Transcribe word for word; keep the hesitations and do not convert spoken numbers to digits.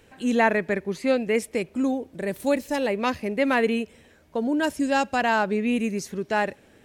Y la repercusión de este club refuerza la imagen de Madrid como una ciudad para vivir y disfrutar